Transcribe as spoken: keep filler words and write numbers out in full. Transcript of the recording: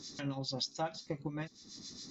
en els estats que cometen